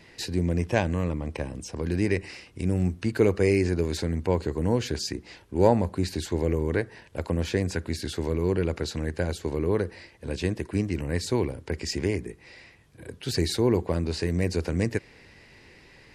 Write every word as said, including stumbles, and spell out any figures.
di umanità, non alla mancanza. Voglio dire, in un piccolo paese dove sono in pochi a conoscersi, l'uomo acquista il suo valore, la conoscenza acquista il suo valore, la personalità il suo valore, e la gente quindi non è sola, perché si vede. Tu sei solo quando sei in mezzo a talmente